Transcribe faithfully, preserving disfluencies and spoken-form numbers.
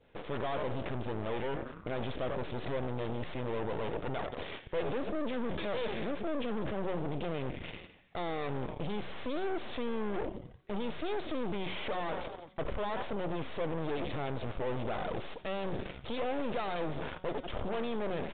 forgot that he comes in later, and I just thought this was him, and then you see him a little bit later. But no. But this ninja who comes, this ninja who comes in at the beginning, um, he seems to he seems to be shot approximately seventy-eight times before he dies, and he only dies like twenty minutes